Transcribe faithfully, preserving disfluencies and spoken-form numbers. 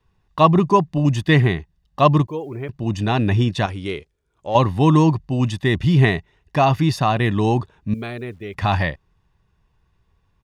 قبر کو پوجتے ہیں، قبر کو انہیں پوجنا نہیں چاہیے، اور وہ لوگ پوجتے بھی ہیں، کافی سارے لوگ میں نے دیکھا ہے۔